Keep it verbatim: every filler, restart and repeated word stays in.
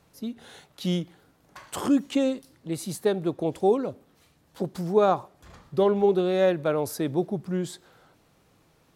qui truquait les systèmes de contrôle pour pouvoir, dans le monde réel, balancer beaucoup plus